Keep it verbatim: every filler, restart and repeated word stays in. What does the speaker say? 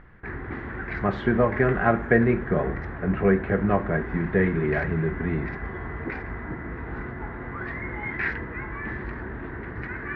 Mae swyddogion arbenigol yn rhoi cefnogaeth i'w deulu ar hyn o bryd.